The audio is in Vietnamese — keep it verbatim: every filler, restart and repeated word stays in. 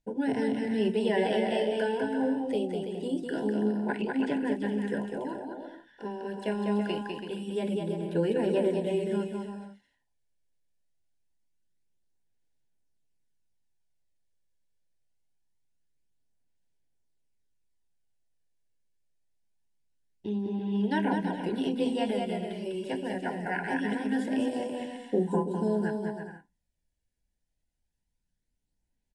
Đúng rồi anh, thì bây giờ là em đang có muốn tìm một chiếc ờ, khoảng chắc là năm chỗ ờ, cho các đi gia đình, chủ yếu là gia đình đi thôi. Ừm, nó rộng rộng kiểu như em đi gia đình thì chắc là rộng rãi thì nó nó sẽ phù hợp hơn ạ.